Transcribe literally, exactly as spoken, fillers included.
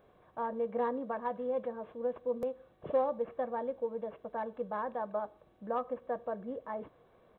निगरानी बढ़ा दी है, जहां सूरजपुर में सौ बिस्तर वाले कोविड अस्पताल के बाद अब ब्लॉक स्तर पर भी आई